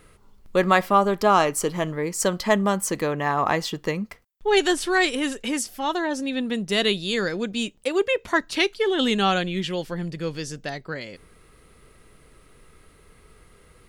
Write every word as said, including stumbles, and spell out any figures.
When my father died, said Henry, some ten months ago now, I should think. Wait, that's right. His his father hasn't even been dead a year. It would be it would be particularly not unusual for him to go visit that grave.